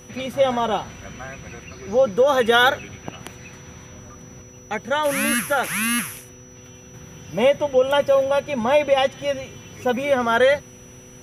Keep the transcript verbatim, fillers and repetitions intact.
Fees है हमारा वो दो हजार अठारह उन्नीस तक। मैं तो बोलना चाहूँगा कि मैं ब्याज के सभी हमारे